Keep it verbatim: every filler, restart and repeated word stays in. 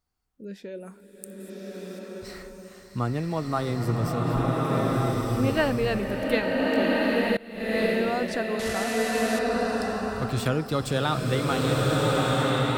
זו שאלה. מעניין מאוד מה יהיה עם זה בסוף. נראה, נראה, נתעדכן. לא עוד שאלו אותך. אוקיי, שאלו אותי עוד שאלה די מעניינת.